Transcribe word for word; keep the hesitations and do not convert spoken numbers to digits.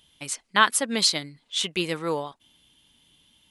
Not submission should be the rule.